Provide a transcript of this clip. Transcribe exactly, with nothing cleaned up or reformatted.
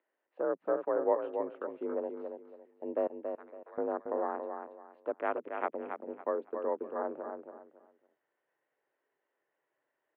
Sarah prayerfully walks to him for a few minutes, and then, turn out the light, step out of the cabin and close the door behind her.